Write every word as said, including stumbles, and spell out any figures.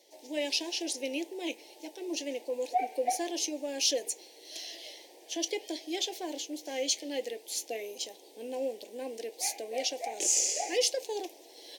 Voi așa și-ați venit, mai, ia că nu-și vine comisară și eu vă așez. Și așteptă, ieși afară și nu stai aici, că n-ai dreptul să stai aici, înăuntru, n-am dreptul să stau, ieși afară. Ieși afară.